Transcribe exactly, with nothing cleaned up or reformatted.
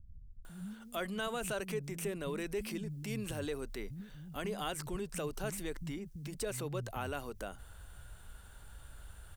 आडनावासारखे तिचे नवरे देखील तीन झाले होते आणि आज कोणी चौथाच व्यक्ती तिच्यासोबत आला होता.